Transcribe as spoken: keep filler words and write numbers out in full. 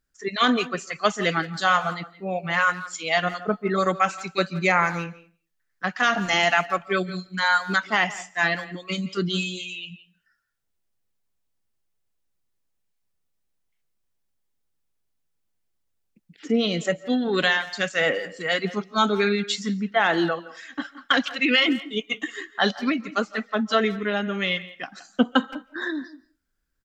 nostri nonni queste cose le mangiavano e come, anzi, erano proprio i loro pasti quotidiani. La carne era proprio una, una festa, era un momento di... Sì, seppure, cioè se, se eri fortunato che avevi ucciso il vitello, altrimenti, altrimenti pasta e fagioli pure la domenica.